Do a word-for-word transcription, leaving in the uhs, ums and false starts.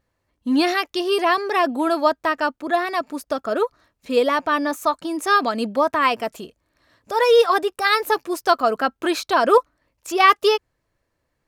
यहाँ केही राम्रा गुणवत्ताका पुराना पुस्तकहरू फेला पार्न सकिन्छ भनी बताएका थिए तर यी अधिकांश पुस्तकहरूका पृष्ठहरू च्यातिएका छन्।